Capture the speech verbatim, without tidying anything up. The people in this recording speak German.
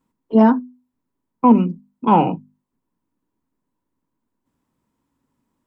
Ja. Oh. Oh.